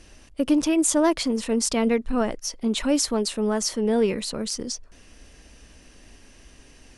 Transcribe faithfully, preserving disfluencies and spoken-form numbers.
It contains selections from standard poets and choice ones from less familiar sources.